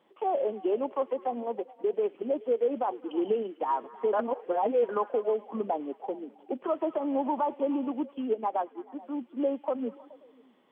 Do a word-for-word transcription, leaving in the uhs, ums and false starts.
engena uprofessor Ncube bebefileke beyibambelele indaba sekanokubhalele lokho kokukhuluma ngecommittee. Uprofessor Ncube batshelile ukuthi yena akazwisisi ukuthi le committee